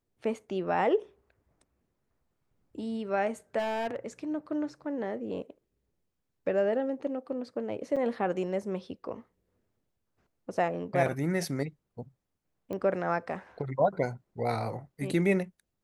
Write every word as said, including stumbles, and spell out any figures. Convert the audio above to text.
festival y va a estar, es que no conozco a nadie, verdaderamente no conozco a nadie, es en el Jardines México, o sea, en, Cuer- Jardines México. en Cuernavaca. Cuernavaca. Wow. ¿Y Sí. quién viene?